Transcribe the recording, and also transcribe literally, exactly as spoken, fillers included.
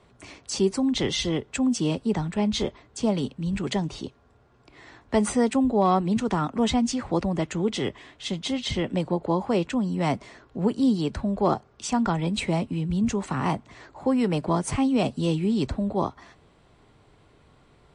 其宗旨是终结一党专制，建立民主政体。本次中国民主党洛杉矶活动的主旨是支持美国国会众议院无异议通过《香港人权与民主法案》，呼吁美国参院也予以通过。